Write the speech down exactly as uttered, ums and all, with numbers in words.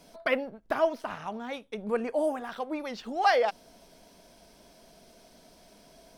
เป็นเจ้าสาวไงไอ้มาริโอเวลาเขาวิ่งไปช่วยอะ